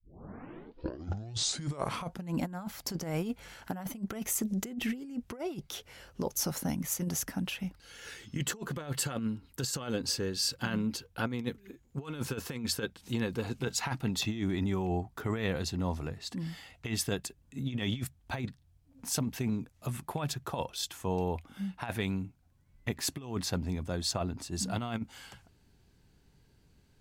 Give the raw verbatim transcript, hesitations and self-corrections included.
see that happening enough today, and I think Brexit did really break lots of things in this country. You talk about um, the silences, and I mean, it, one of the things that you know the, that's happened to you in your career as a novelist mm. is that you know you've paid something of quite a cost for mm. having explored something of those silences, mm. and I'm